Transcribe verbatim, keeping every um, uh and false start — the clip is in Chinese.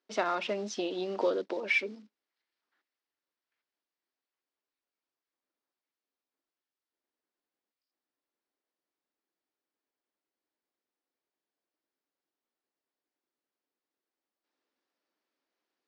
想要申请英国的博士呢？